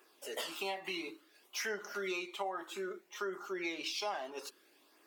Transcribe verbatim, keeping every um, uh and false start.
You can't be true creator to true creation. It's